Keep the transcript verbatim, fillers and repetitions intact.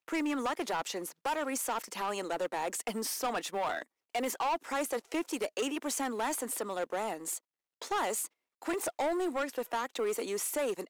premium luggage options, buttery soft Italian leather bags, and so much more. And is all priced at fifty to eighty percent less than similar brands. Plus, Quince only works with factories that use safe and